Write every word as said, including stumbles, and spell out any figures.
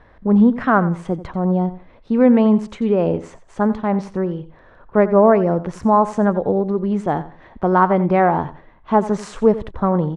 "When he comes," said Tonia, "he remains two days, sometimes three. Gregorio, the small son of old Luisa, the lavandera, has a swift pony.